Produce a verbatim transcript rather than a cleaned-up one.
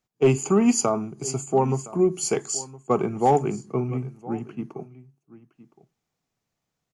A threesome is a form of group sex, but involving only three people.